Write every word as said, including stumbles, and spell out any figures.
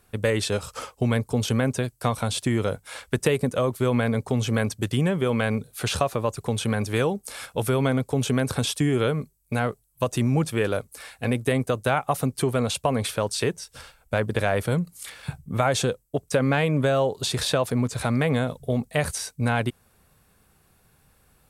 bezig. Hoe men consumenten kan gaan sturen. Betekent ook, wil men een consument bedienen? Wil men verschaffen wat de consument wil? Of wil men een consument gaan sturen naar wat hij moet willen? En ik denk dat daar af en toe wel een spanningsveld zit bij bedrijven, waar ze op termijn wel zichzelf in moeten gaan mengen om echt naar die